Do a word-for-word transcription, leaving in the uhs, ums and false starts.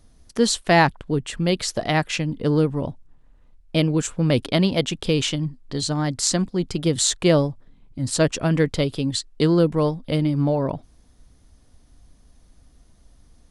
this fact which makes the action illiberal, and which will make any education designed simply to give skill in such undertakings illiberal and immoral.